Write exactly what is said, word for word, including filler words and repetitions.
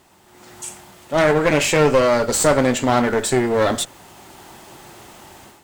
All right, we're going to show the the seven inch monitor too. Or I'm